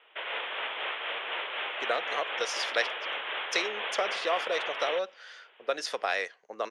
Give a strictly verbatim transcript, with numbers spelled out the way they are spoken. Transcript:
Gedanken habe, dass es vielleicht zehn, zwanzig Jahre vielleicht noch dauert und dann ist vorbei. Und dann